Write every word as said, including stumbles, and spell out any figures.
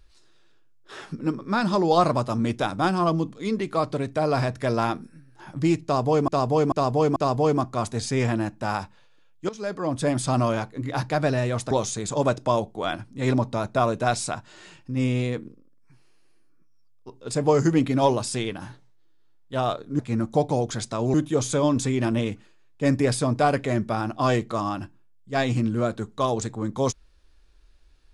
No, mä en halua arvata mitään. Mä en halua, mutta indikaattorit tällä hetkellä viittaa voimakkaa, voimakkaa, voimakkaa, voimakkaasti siihen, että jos LeBron James sanoo ja kävelee jostain ulos, siis ovet paukkuen, ja ilmoittaa, että tämä oli tässä, niin se voi hyvinkin olla siinä. Ja nytkin kokouksesta ulos. Nyt jos se on siinä, niin kenties se on tärkeimpään aikaan jäihin lyöty kausi kuin koskaan.